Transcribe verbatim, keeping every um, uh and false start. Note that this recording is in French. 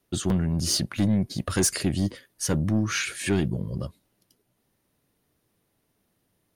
besoin d'une discipline qui prescrivît sa bouche furibonde.